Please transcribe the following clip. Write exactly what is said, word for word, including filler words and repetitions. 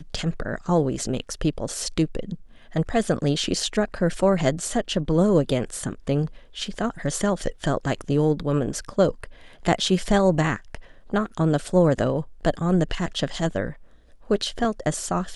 Temper always makes people stupid, and presently she struck her forehead such a blow against something, she thought herself it felt like the old woman's cloak, that she fell back, not on the floor though, but on the patch of heather, which felt as soft